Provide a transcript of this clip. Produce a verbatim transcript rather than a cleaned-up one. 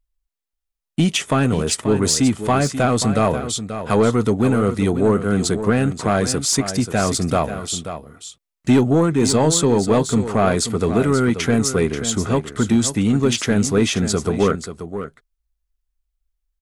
Each finalist will receive five thousand dollars, however the winner of the award earns a grand prize of sixty thousand dollars. The award is also a welcome prize for the literary translators who helped produce the English translations of the work.